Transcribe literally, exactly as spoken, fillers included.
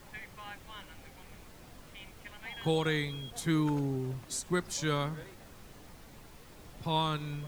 According to scripture, upon